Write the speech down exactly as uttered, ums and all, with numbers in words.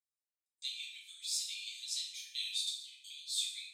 The university has introduced compulsory